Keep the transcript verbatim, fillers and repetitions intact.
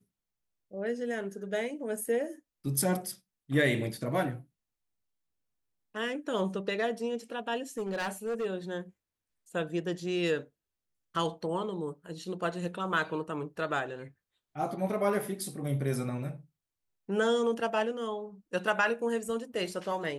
Oi, Juliano, tudo bem com você? Tudo certo? E aí, muito trabalho? Ah, então, tô pegadinha de trabalho sim, graças a Deus, né? Essa vida de autônomo, a gente não pode reclamar quando tá muito trabalho, né? Ah, tu não trabalha fixo para uma empresa, não, né? Não, não trabalho não. Eu trabalho com revisão de texto atualmente.